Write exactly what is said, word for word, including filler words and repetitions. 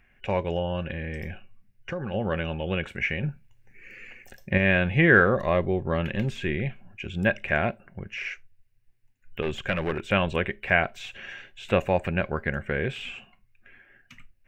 toggle on a terminal running on the Linux machine. And here I will run N C, which is netcat, which does kind of what it sounds like. It cats stuff off a network interface.